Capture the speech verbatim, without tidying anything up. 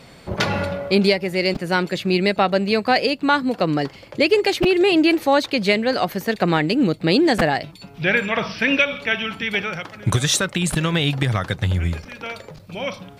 India के ज़ेर इंतजाम कश्मीर में पाबंदियों का एक माह मुकम्मल, लेकिन कश्मीर में इंडियन फौज के जनरल ऑफिसर कमांडिंग मुतमईन नजर आए। गुज़िश्ता तीस दिनों में एक भी हलाकत नहीं हुई।